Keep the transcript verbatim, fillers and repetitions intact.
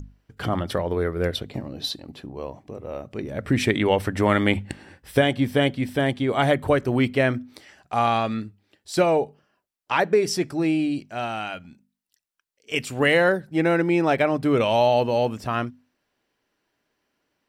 the comments are all the way over there, so I can't really see them too well. But uh, but yeah, I appreciate you all for joining me. Thank you, thank you, thank you. I had quite the weekend. Um, so I basically, uh, it's rare, you know what I mean? Like I don't do it all, all the time.